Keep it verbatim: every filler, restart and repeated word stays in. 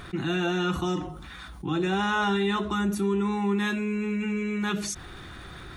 آخر ولا يقتلون النفس